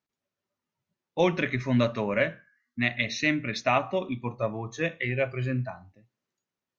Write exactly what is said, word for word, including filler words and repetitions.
Oltre che fondatore, ne è sempre stato il portavoce e il rappresentante.